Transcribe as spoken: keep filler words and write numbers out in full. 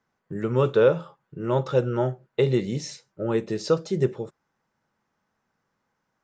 Le moteur, l'entraînement et l'hélice ont été sortis des profondeurs.